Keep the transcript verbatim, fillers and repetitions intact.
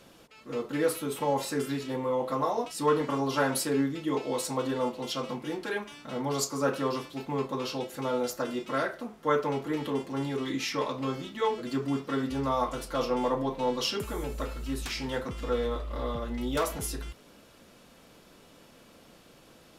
Приветствую снова всех зрителей моего канала. Сегодня продолжаем серию видео о самодельном планшетном принтере. Можно сказать, я уже вплотную подошел к финальной стадии проекта. По этому принтеру планирую еще одно видео, где будет проведена, так скажем, работа над ошибками, так как есть еще некоторые э, неясности.